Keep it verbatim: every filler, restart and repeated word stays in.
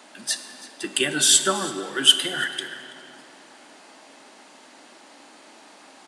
to get a Star Wars character.